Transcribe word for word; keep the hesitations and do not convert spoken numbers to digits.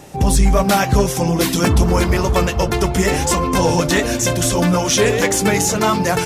Pozývam na mikrofonu, leto je to moje milované obdobie. Som v pohode, si tu so mnou, že tak smej sa na mňa.